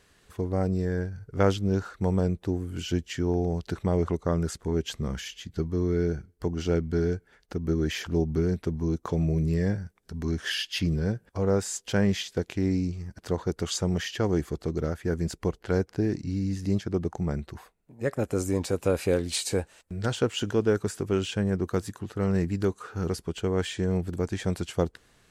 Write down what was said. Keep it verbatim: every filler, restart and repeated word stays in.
ważnych momentów w życiu tych małych, lokalnych społeczności. To były pogrzeby, to były śluby, to były komunie, to były chrzciny oraz część takiej trochę tożsamościowej fotografii, a więc portrety i zdjęcia do dokumentów. Jak na te zdjęcia trafialiście? Nasza przygoda jako Stowarzyszenie Edukacji Kulturalnej Widok rozpoczęła się w dwa tysiące czwartym